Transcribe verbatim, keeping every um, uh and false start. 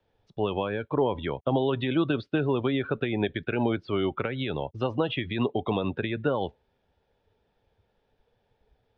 спливає кров'ю. Та молоді люди встигли виїхати і не підтримують свою країну, зазначив він у коментарі Делфт.